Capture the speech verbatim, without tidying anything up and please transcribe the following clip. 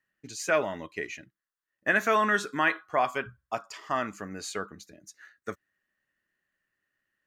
to sell on location. N F L owners might profit a ton from this circumstance. The